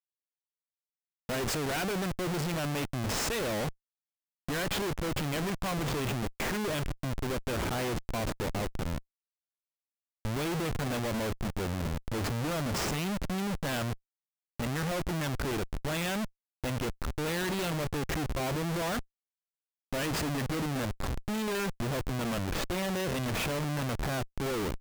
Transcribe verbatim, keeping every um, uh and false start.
Right? So rather than focusing on making a sale, you're actually approaching every conversation with true empathy to what their highest possible outcome is. Way different than what most people do. Because you're on the same team with them, and you're helping them create a plan and get clarity on what their true problems are. Right? So you're getting them clear, you're helping them understand it, and you're showing them a path forward.